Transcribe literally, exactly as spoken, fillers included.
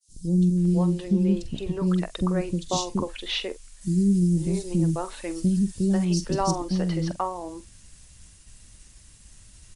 Wonderingly, he looked at the great bulk of the ship, looming above him. Then he glanced at his arm.